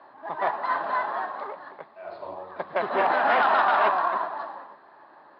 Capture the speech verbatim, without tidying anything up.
Asshole.